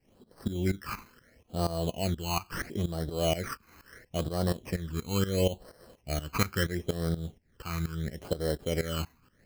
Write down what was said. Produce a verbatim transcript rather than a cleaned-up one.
few weeks um, unblocked in my garage. I'd run it, change the oil, uh, check everything, timing, et cetera, et cetera.